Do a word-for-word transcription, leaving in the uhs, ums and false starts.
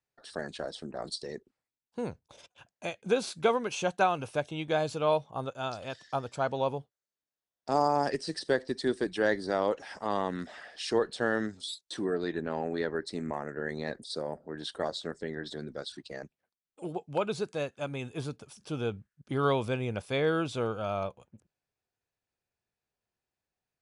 franchise from downstate. Hmm. Eh, this government shutdown affecting you guys at all on the uh, at, on the tribal level? Uh, it's expected to if it drags out. Um, short term, it's too early to know. We have our team monitoring it, so we're just crossing our fingers, doing the best we can. Wh- What is it that I mean? Is it the, to the Bureau of Indian Affairs or uh,